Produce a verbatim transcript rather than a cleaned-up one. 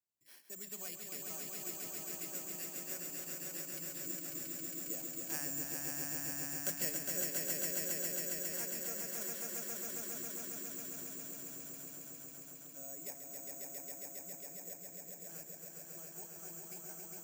There is a way to get right. Yeah. And, uh, okay. Uh, yeah, yeah, yeah, yeah, yeah, yeah, yeah, yeah, yeah, yeah, yeah, yeah.